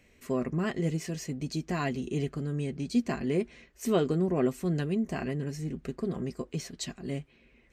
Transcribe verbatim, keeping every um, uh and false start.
forma, le risorse digitali e l'economia digitale svolgono un ruolo fondamentale nello sviluppo economico e sociale.